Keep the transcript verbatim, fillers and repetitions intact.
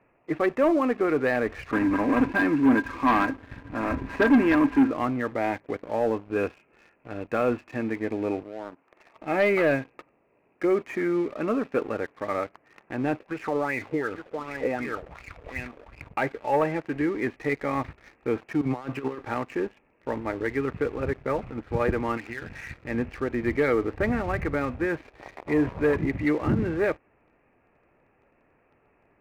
If I don't want to go to that extreme, and a lot of times when it's hot, uh, seventy ounces on your back with all of this uh, does tend to get a little warm. I uh, go to another Fitletic product, and that's this one right here. And, and I, all I have to do is take off those two modular pouches from my regular Fitletic belt and slide them on here, and it's ready to go. The thing I like about this is that if you unzip